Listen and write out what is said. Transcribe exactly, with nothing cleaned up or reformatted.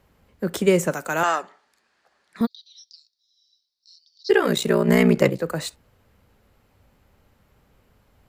の綺麗さだから、本当にもちろん後ろをね見たりとかして